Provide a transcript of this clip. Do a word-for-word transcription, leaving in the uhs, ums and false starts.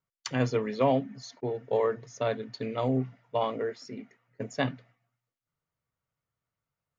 As a result, the school board decided to no longer seek consent.